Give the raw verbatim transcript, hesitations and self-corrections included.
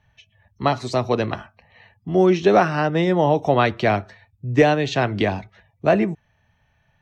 مخصوصا خود من. مژده به همه ماها کمک کرد، دمش هم گرم. ولی